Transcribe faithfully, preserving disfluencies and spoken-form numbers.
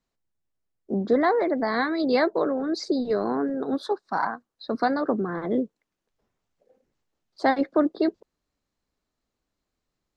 Yo la verdad me iría por un sillón, un sofá, sofá normal. ¿Sabéis por qué?